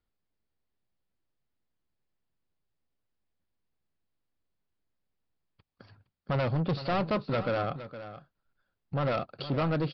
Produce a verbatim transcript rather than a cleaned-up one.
まあ、だから本当スタートアップだから、まだ基盤ができ